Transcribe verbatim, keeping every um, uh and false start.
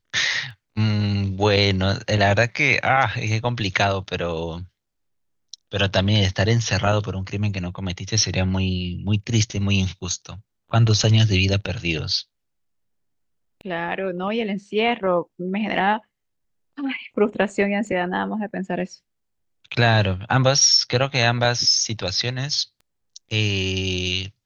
Mm, bueno, eh, la verdad que ah, es complicado, pero, pero también estar encerrado por un crimen que no cometiste sería muy, muy triste, muy injusto. ¿Cuántos años de vida perdidos? Claro, ¿no? Y el encierro me genera ay, frustración y ansiedad nada más de pensar eso. Claro, ambas, creo que ambas situaciones eh,